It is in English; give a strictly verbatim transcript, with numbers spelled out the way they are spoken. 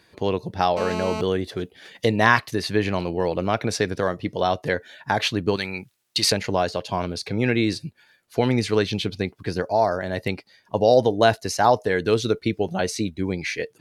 political power and no ability to enact this vision on the world. I'm not going to say that there aren't people out there actually building decentralized autonomous communities and forming these relationships, I think, because there are. And I think of all the leftists out there, those are the people that I see doing shit.